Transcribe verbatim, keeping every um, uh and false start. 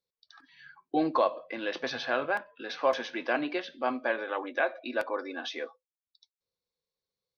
Un cop en l'espessa selva, les forces britàniques van perdre la unitat i la coordinació.